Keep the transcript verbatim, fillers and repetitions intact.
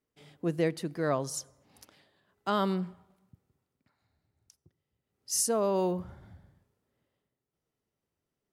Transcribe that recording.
with their two girls. Um, so